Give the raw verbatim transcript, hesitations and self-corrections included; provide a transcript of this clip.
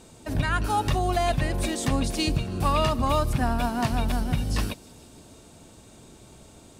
Na kopule, by w przyszłości owoc dać.